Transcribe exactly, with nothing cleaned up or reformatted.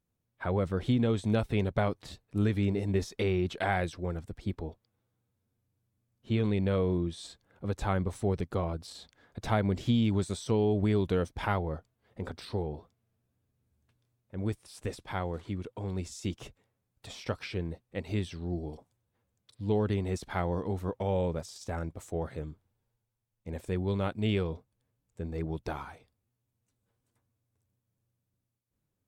However, he knows nothing about living in this age as one of the people. He only knows of a time before the gods, a time when he was the sole wielder of power and control. And with this power, he would only seek destruction and his rule, lording his power over all that stand before him. And if they will not kneel, then they will die.